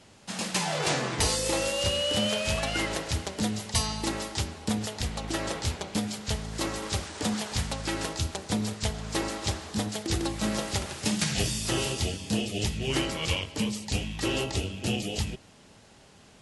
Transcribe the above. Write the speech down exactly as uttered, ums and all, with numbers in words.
Bombo y maracas, bombo, bombo, bombo.